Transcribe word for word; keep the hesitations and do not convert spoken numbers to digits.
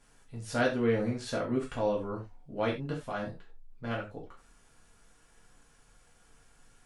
Inside the railings sat Rufe Tolliver, white and defiant, manacled.